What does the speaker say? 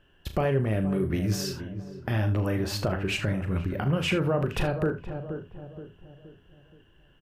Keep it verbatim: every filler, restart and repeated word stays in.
Spider-Man movies and the latest Doctor Strange movie. I'm not sure if Robert Tappert